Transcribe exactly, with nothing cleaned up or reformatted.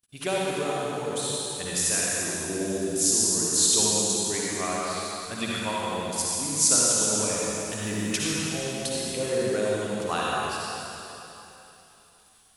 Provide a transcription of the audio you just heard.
He got the brown horse, and it sat through gold and silver and stones of great price, and the carnals, the three sons went away, and they returned home to the airy realm of clouds.